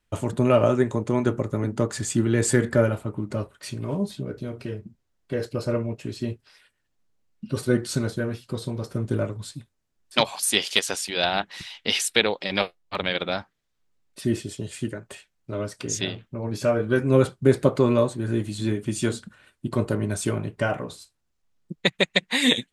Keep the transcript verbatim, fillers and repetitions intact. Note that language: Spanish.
la fortuna, la verdad, de encontrar un departamento accesible cerca de la facultad, porque si no, si me tengo que, que desplazar mucho y sí, los trayectos en la Ciudad de México son bastante largos, sí. Sí, Oh, sí, es que esa ciudad es pero enorme, ¿verdad? sí, sí, sí, gigante. La verdad es que no, Sí. no, ni sabes, ves, no ves, ves para todos lados, ves edificios y edificios y contaminación y carros.